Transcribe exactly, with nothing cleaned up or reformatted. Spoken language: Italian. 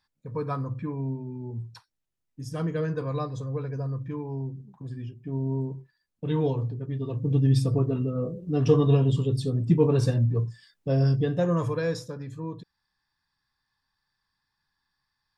che poi danno più, islamicamente parlando, sono quelle che danno più, come si dice, più reward, capito, dal punto di vista poi del, del giorno della risurrezione. Tipo per esempio, eh, piantare una foresta di frutti